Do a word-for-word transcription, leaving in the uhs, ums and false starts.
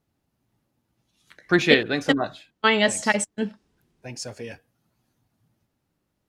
Appreciate it. Thanks so much. Joining us, Tyson. Thanks, Sophia.